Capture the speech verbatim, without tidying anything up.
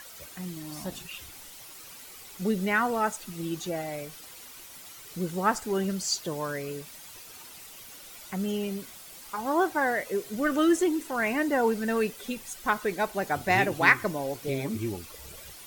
I know. Such a shame. We've now lost V J. We've lost William Story. I mean, all of our... We're losing Ferrando, even though he keeps popping up like a bad he, whack-a-mole game. He won't go away.